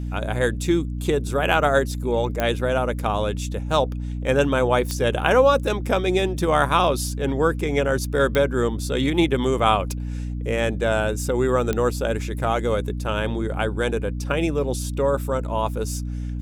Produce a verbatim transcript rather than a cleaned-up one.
I hired two kids right out of art school, guys right out of college to help. And then my wife said, I don't want them coming into our house and working in our spare bedroom, so you need to move out. And uh, so we were on the north side of Chicago at the time. We, I rented a tiny little storefront office